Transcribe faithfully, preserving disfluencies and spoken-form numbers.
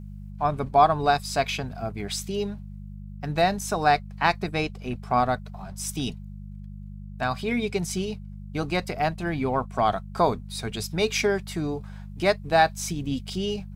on the bottom left section of your Steam, and then select Activate a Product on Steam. Now here you can see you'll get to enter your product code. So just make sure to get that C D key